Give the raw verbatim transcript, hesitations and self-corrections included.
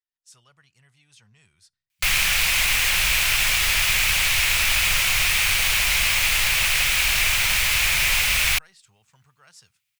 celebrity interviews or news. Price tool from Progressive.